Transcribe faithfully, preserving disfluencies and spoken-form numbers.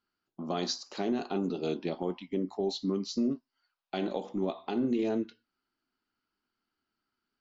weist keine andere der heutigen Kursmünzen ein auch nur annähernd